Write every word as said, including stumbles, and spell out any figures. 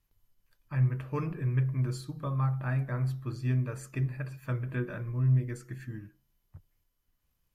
Ein mit Hund inmitten des Supermarkteingangs posierender Skinhead vermittelt ein mulmiges Gefühl.